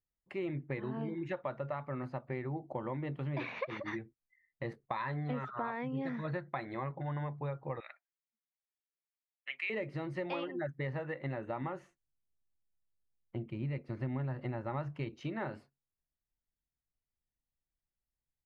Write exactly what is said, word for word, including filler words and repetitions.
que en Perú hay Ay, mucha patata, pero no está Perú, Colombia, entonces me iría por Colombia. España, ¿viste cómo es España. español? ¿Cómo no me puedo acordar? ¿En qué dirección se mueven En, las piezas de- en las damas? ¿En qué dirección se mueven las, en las damas que chinas?